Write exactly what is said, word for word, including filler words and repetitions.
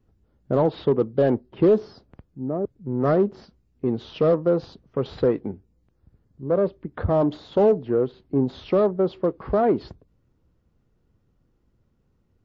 and also the band Kiss, Knights in Service for Satan. Let us become soldiers in service for Christ.